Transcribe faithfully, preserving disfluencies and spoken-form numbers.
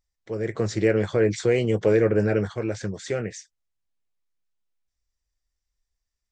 poder conciliar mejor el sueño, poder ordenar mejor las emociones.